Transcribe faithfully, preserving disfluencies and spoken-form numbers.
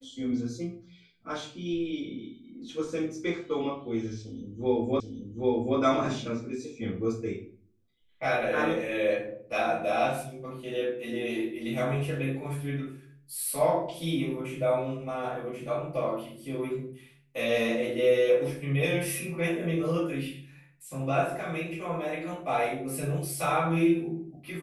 filmes, assim, acho que se você me despertou uma coisa, assim, vou, vou, assim, vou, vou dar uma chance para esse filme, gostei. Cara, Ah, não, é, é, dá, dá sim, porque ele, é- ele, ele realmente é bem construído. Só que eu vou te dar uma, eu vou te dar um toque, que eu, é, ele é, os primeiros cinquenta minutos são basicamente um American Pie. Você não sabe o, o que